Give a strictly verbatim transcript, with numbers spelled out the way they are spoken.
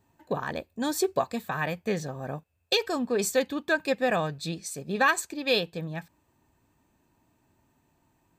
la quale non si può che fare tesoro. E con questo è tutto anche per oggi. Se vi va, scrivetemi a